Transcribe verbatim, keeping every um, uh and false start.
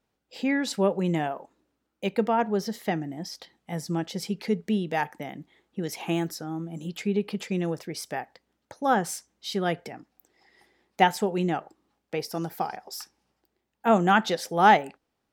Here's what we know. Ichabod was a feminist, as much as he could be back then. He was handsome, and he treated Katrina with respect. Plus, she liked him. That's what we know, based on the files. Oh, not just like,